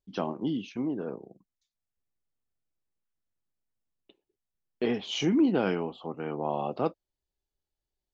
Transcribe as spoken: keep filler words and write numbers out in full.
じゃん。いい趣味だよ。え、趣味だよ、それは。だっ